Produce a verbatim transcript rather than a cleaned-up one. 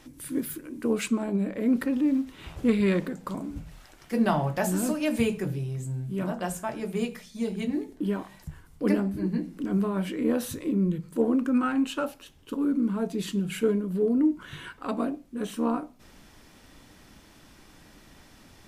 durch meine Enkelin hierher gekommen. Genau, das ja. ist so ihr Weg gewesen. Ja. Ne? Das war ihr Weg hierhin. Ja, und dann, mhm. dann war ich erst in der Wohngemeinschaft. Drüben hatte ich eine schöne Wohnung, aber das war